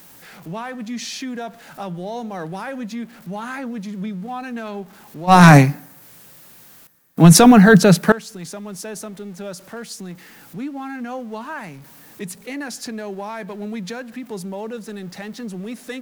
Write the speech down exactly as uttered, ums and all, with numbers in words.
Why would you shoot up a Walmart? Why would you, why would you, we want to know why. When someone hurts us personally, someone says something to us personally, we want to know why. It's in us to know why, but when we judge people's motives and intentions, when we think